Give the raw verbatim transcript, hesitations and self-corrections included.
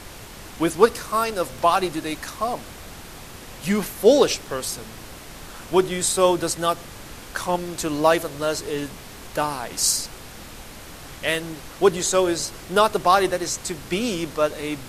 With what kind of body do they come? You foolish person. What you sow does not come to life unless it dies. And what you sow is not the body that is to be, but a